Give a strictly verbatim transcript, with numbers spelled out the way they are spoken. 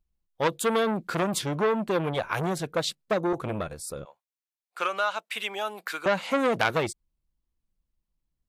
어쩌면 그런 즐거움 때문이 아니었을까 싶다고 그는 말했어요. 그러나 하필이면 그가 해외에 나가 있었어요.